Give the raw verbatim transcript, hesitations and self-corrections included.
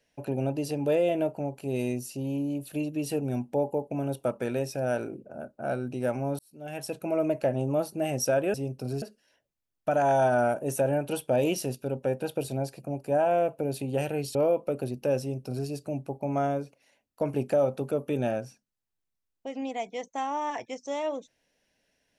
Porque algunos dicen, bueno, como que sí, Frisbee se unió un poco como en los papeles al, a- al, digamos, no ejercer como los mecanismos necesarios y entonces para estar en otros países, pero para otras personas que como que, ah, pero si ya se registró, pues cositas así, entonces sí es como un poco más complicado. ¿Tú qué opinas? Pues mira, yo estaba, yo estuve